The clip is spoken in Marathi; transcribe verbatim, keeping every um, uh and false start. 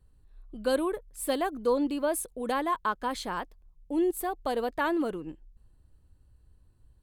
गरुड सलग दोन दिवस उडाला आकाशात, उंच पर्वतांवरून.